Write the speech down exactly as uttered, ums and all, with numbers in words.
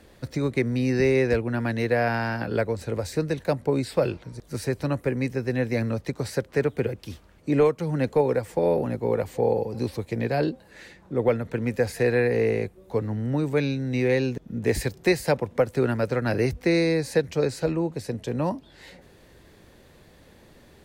diagnóstico que mide de alguna manera la conservación del campo visual. Entonces esto nos permite tener diagnósticos certeros, pero aquí. Y lo otro es un ecógrafo, un ecógrafo de uso general, lo cual nos permite hacer eh, con un muy buen nivel de certeza por parte de una matrona de este centro de salud que se entrenó,